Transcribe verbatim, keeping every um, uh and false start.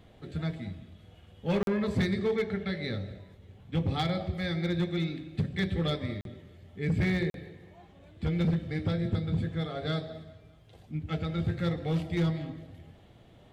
रचना की और उन्होंने सैनिकों को इकट्ठा किया जो भारत में अंग्रेजों के छक्के छोड़ा दिए। ऐसे चंद्रशेखर नेताजी चंद्रशेखर आजाद चंद्रशेखर बोस की हम